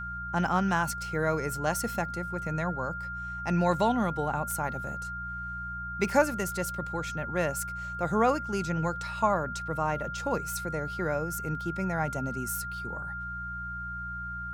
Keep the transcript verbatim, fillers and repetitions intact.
An unmasked hero is less effective within their work and more vulnerable outside of it. Because of this disproportionate risk, the Heroic Legion worked hard to provide a choice for their heroes in keeping their identities secure.